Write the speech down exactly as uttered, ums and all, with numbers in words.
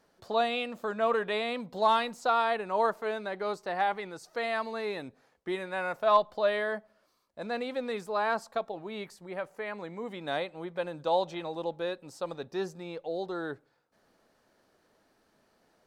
playing for Notre Dame, blindside, an orphan that goes to having this family and being an N F L player. And then even these last couple of weeks, we have family movie night, and we've been indulging a little bit in some of the Disney older